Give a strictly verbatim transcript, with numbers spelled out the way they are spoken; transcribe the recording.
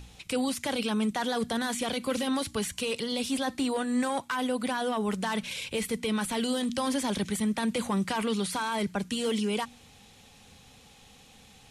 que busca reglamentar la eutanasia. Recordemos pues que el legislativo no ha logrado abordar este tema. Saludo entonces al representante Juan Carlos Lozada del Partido Liberal.